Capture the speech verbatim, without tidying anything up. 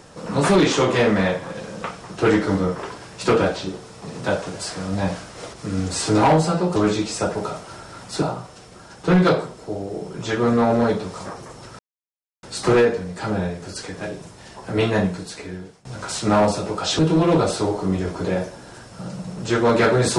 ものすごく一生懸命取り組む人たちだったんですけどね、うん、素直さとか正直さとかさ、とにかくこう自分の思いとかストレートにカメラにぶつけたりみんなにぶつけるなんか素直さとかそういうところがすごく魅力で、あの自分は逆にそ